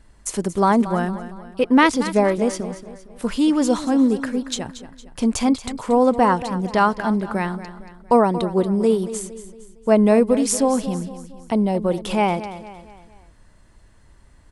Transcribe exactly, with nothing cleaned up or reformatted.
For the blind worm, it mattered very little, for he was a homely creature, content to crawl about in the dark underground, or under wooden leaves, where nobody saw him and nobody cared.